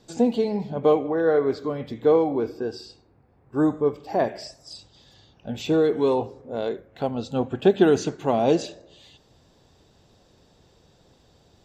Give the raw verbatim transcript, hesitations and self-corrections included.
Thinking about where I was going to go with this group of texts, I'm sure it will uh, come as no particular surprise